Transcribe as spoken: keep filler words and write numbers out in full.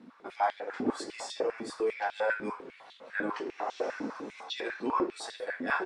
a faca era Fusque, se eu não estou enganado, era o diretor do C N H,